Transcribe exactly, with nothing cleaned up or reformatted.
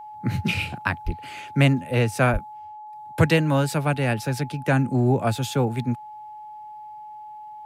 Agtigt. Men øh, så på den måde, så var det altså, så gik der en uge, og så så vi den